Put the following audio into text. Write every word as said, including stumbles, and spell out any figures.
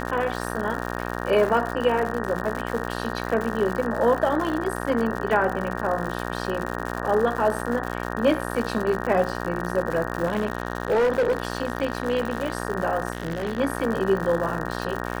karşısına e, vakti geldiği zaman birçok kişi çıkabiliyor değil mi? Orada ama yine senin iradene kalmış bir şey. Allah aslında yine seçimleri, tercihleri bize bırakıyor. Hani orada o kişiyi seçmeyebilirsin de aslında. Yine senin elinde olan bir şey.